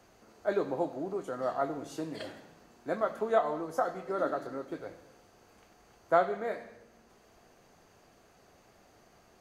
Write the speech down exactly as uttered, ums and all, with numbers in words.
အဲ့လိုမဟုတ်ဘူးလို့ကျွန်တော်အားလုံးရှင်းနေတယ်လက်မှတ်ထိုးရအောင်လို့စပြီးပြောတာကကျွန်တော်ဖြစ်တယ်ဒါပေမဲ့